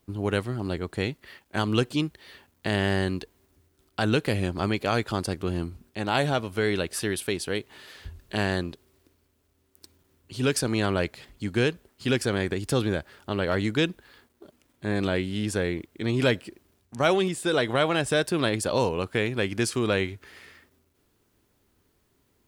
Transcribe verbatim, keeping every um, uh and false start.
whatever. I'm like, okay. And I'm looking, and I look at him. I make eye contact with him, and I have a very like serious face, right? And he looks at me. I'm like, you good? He looks at me like that. He tells me that. I'm like, are you good? And like he's like, and he like, right when he said, like right when I said to him, like he said, oh, okay, like this fool, like